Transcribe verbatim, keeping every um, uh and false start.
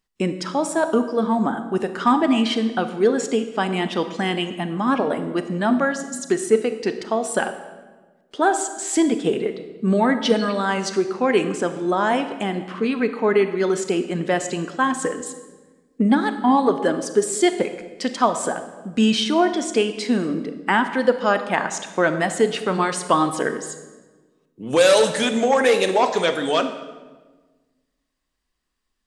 In Tulsa, Oklahoma, with a combination of real estate financial planning and modeling with numbers specific to Tulsa, plus syndicated, more generalized recordings of live and pre-recorded real estate investing classes, not all of them specific to Tulsa. Be sure to stay tuned after the podcast for a message from our sponsors. Well, good morning and welcome, everyone.